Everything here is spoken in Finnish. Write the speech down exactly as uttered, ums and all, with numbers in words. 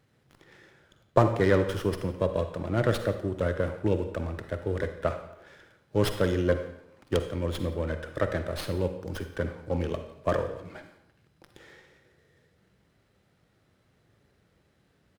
Pankki ei aluksi suostunut vapauttamaan R S-takuuta eikä luovuttamaan tätä kohdetta ostajille, jotta me olisimme voineet rakentaa sen loppuun sitten omilla varoillamme.